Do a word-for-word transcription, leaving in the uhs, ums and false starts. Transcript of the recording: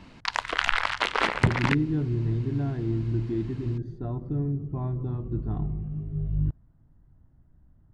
The village of Unadilla is located in the southern part of the town.